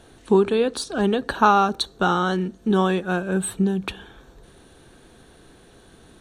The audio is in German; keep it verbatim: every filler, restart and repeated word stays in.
Wurde jetzt eine Kartbahn neu eröffnet.